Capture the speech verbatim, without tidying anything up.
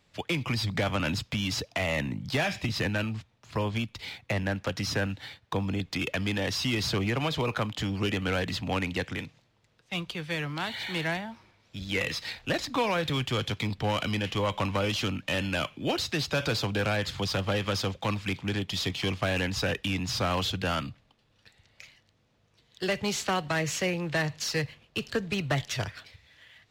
for inclusive governance, peace, and justice, and non-profit and non-partisan community. I mean, uh, C S O. You're most welcome to Radio Mirai this morning, Jacqueline. Thank you very much, Miraya. Yes. Let's go right away to our talking point, I mean, to our conversation. And uh, what's the status of the rights for survivors of conflict related to sexual violence uh, in South Sudan? Let me start by saying that uh, it could be better.